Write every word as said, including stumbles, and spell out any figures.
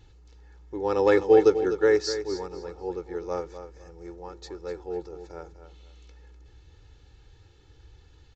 We want to lay hold of your grace. We want to lay hold of your love. And we want to lay hold of uh,